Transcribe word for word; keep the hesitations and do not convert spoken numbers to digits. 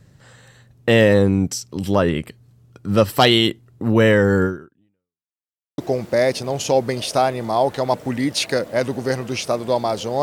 And like the fight where compete não só o bem-estar animal, que é uma política é do governo do estado do Amazonas.